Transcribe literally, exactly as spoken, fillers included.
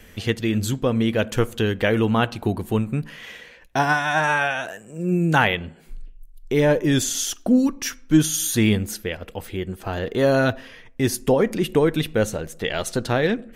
Ich hätte den super mega Töfte Geilomatico gefunden. Äh, nein. Er ist gut bis sehenswert auf jeden Fall. Er ist deutlich, deutlich besser als der erste Teil.